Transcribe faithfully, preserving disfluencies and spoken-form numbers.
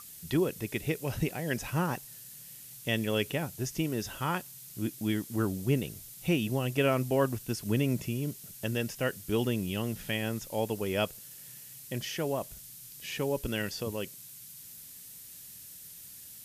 do it. They could hit while the iron's hot. And you're like, yeah, this team is hot. We, we're, we're winning. Hey, you want to get on board with this winning team and then start building young fans all the way up and show up. Show up in there. So, like,